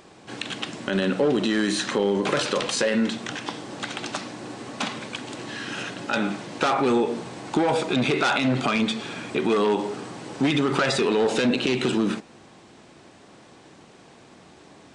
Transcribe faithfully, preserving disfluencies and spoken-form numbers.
And then all we do is call request.send, and that will go off and hit that endpoint. It will read the request, it will authenticate because we've